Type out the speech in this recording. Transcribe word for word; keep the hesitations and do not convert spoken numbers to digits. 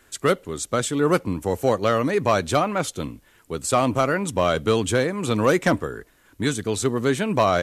Script was specially written for Fort Laramie by John Meston, with sound patterns by Bill James and Ray Kemper. Musical supervision by